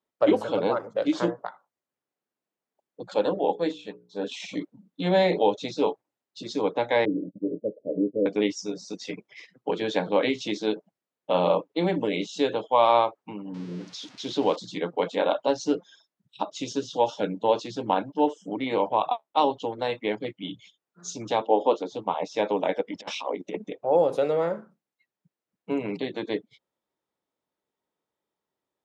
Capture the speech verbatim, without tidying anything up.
本身的话，你的看法？可能我会选择去，因为我其实我其实我大概有在考虑过类似的事情，我就想说，哎，其实呃，因为马来西亚的话，嗯，就是我自己的国家了，但是它其实说很多，其实蛮多福利的话，澳洲那边会比新加坡或者是马来西亚都来的比较好一点点。哦，真的吗？嗯，对对对。